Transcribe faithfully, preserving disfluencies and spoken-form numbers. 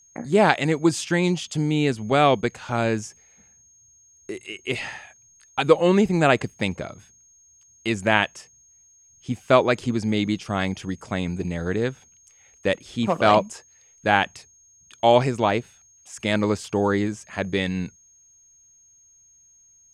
Yeah, and it was strange to me as well because it, it, the only thing that I could think of is that he felt like he was maybe trying to reclaim the narrative, that he totally. felt that all his life, scandalous stories had been